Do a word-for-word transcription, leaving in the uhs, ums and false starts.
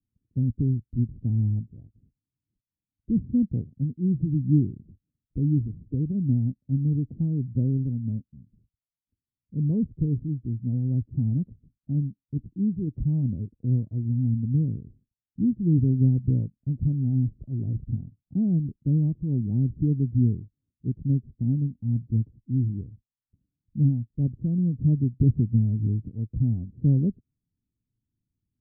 Banker Deep Sky Objects. They're simple and easy to use. They use a stable mount and they require very little maintenance. In most cases, there's no electronics, and it's easy to collimate or align the mirrors. Usually they're well built and can last a lifetime, and they offer a wide field of view, which makes finding objects easier. Now, Dobsonians have their disadvantages or cons, so let's